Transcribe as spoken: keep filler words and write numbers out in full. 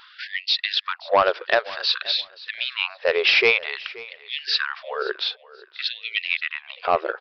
Words is but one of emphasis. The meaning that is shaded instead of words is illuminated in the other.